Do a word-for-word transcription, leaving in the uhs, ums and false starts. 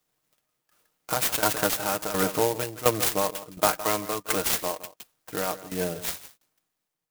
Hashtag has had a revolving drum slot and background vocalist slot throughout the years.